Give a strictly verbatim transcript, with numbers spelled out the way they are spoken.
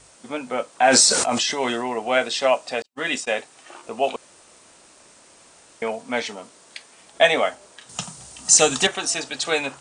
But as I'm sure you're all aware, the Sharp test really said that what was your measurement. Anyway, so the differences between the